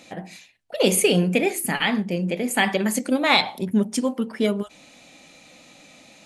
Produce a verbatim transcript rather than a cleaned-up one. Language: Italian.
Quindi sì, interessante, interessante, ma secondo me il motivo per cui ho